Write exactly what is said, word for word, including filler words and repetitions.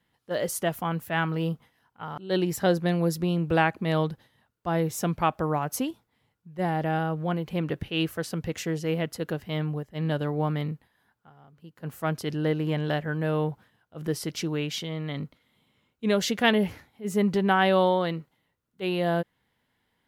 the Estefan family. Uh, Lily's husband was being blackmailed by some paparazzi that uh, wanted him to pay for some pictures they had took of him with another woman. Um, he confronted Lily and let her know of the situation. And, you know, she kind of is in denial, and they uh,